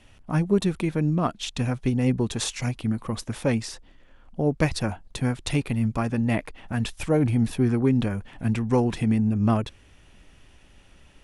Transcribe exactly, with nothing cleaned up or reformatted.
I would have given much to have been able to strike him across the face, or better, to have taken him by the neck and thrown him through the window and rolled him in the mud.